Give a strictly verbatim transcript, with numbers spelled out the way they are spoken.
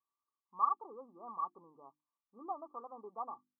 மாத்திரையை ஏன் மாத்துனீங்க? இன்னும் என்ன சொல்ல வேண்டியது தானே?